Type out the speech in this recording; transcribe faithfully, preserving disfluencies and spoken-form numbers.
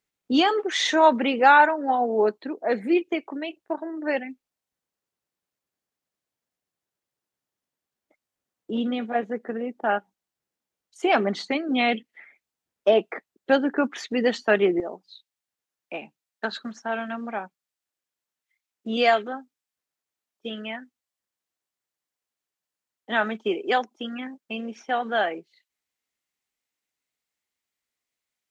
E ambos se obrigaram um ao outro a vir ter comigo para removerem. E nem vais acreditar. Sim, ao menos tem dinheiro. É que, pelo que eu percebi da história deles, é, eles começaram a namorar. E ela tinha. Não, mentira. Ele tinha a inicial da ex.